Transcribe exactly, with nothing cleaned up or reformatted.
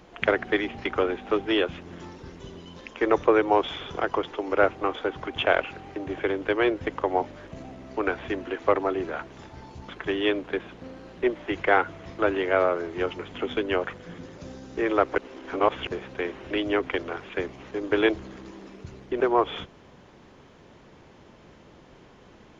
característico de estos días, que no podemos acostumbrarnos a escuchar indiferentemente como una simple formalidad. Los creyentes implica la llegada de Dios nuestro Señor en la persona nuestra, este niño que nace en Belén. Y debemos